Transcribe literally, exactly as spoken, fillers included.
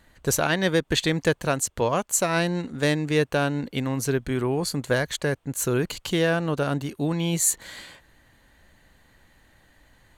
Das eine wird bestimmt der Transport sein, wenn wir dann in unsere Büros und Werkstätten zurückkehren oder an die Unis.